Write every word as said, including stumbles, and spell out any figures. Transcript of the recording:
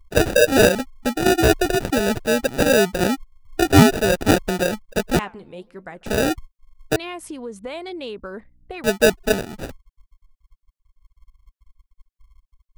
cabinet maker by trade. And as he was then a neighbor, they were